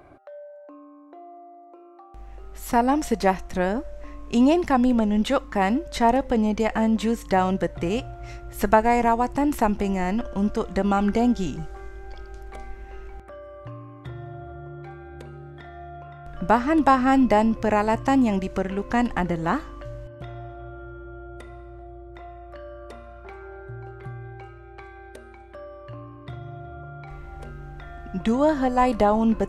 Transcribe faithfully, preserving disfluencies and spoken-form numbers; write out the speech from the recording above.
Salam sejahtera, ingin kami menunjukkan cara penyediaan jus daun betik sebagai rawatan sampingan untuk demam denggi. Bahan-bahan dan peralatan yang diperlukan adalah dua helai daun betik